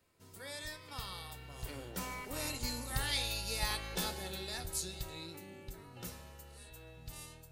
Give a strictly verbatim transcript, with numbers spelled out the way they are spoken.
Pretty mama, when you ain't got nothing left to do,